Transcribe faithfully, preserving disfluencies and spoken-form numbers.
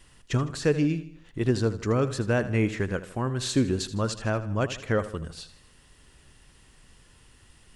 "Junk," said he, "it is of drugs of that nature that pharmaceutists must have much carefulness."